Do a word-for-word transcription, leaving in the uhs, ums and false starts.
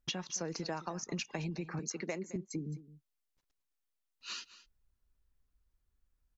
Mannschaft sollte daraus entsprechende Konsequenzen ziehen.